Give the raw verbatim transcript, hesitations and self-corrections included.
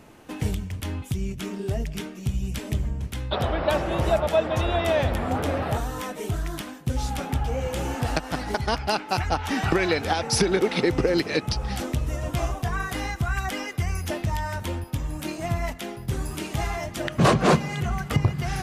सीधी लगती है बबल में नहीं है ये। Brilliant, absolutely brilliant.